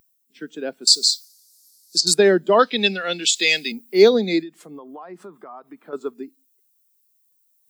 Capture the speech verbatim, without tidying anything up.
Church at Ephesus. It says, they are darkened in their understanding, alienated from the life of God because of the